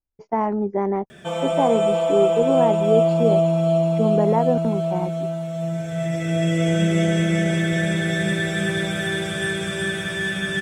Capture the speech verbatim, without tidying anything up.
سر میزند. پسر بیشور بگو قضیه چیه؟ جون به لبمون کردی.